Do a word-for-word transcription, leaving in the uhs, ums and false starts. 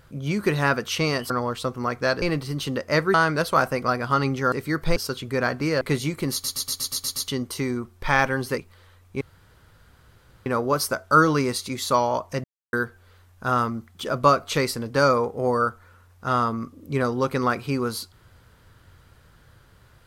you could have a chance or something like that. Paying attention to every time. That's why I think like a hunting journal, if you're paying, it's such a good idea because you can stitch into patterns that, you know, what's the earliest you saw a deer, um, a buck chasing a doe, or, um, you know, looking like he was